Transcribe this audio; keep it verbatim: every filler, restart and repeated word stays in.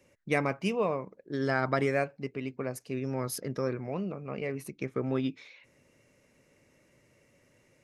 llamativo la variedad de películas que vimos en todo el mundo, ¿no? Ya viste que fue muy